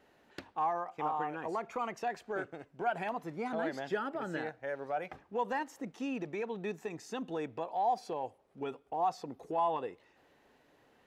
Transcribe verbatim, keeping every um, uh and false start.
Our Came out pretty nice. uh, electronics expert, Brett Hamilton. Yeah, nice right, job Good on that. Hey, everybody. Well, that's the key, to be able to do things simply, but also with awesome quality.